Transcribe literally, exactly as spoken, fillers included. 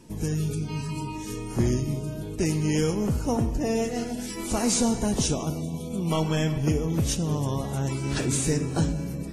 tình, vì tình yêu không thể phải do ta chọn, mong em hiểu cho anh. Hãy xem anh